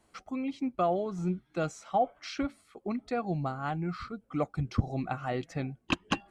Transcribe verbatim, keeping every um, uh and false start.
ursprünglichen Bau sind das Hauptschiff und der romanische Glockenturm erhalten.